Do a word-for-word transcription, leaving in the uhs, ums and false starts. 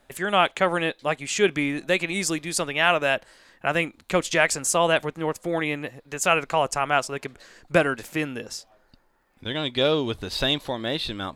if you're not covering it like you should be, they can easily do something out of that. And I think Coach Jackson saw that with North Forney and decided to call a timeout so they could better defend this. They're going to go with the same formation Mount